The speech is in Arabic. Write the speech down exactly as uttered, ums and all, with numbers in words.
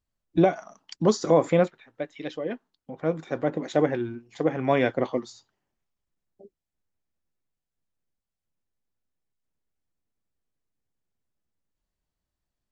لا بص، اه في ناس بتحبها تقيله شويه، وفي ناس بتحبها تبقى شبه ال... شبه الميه كده خالص.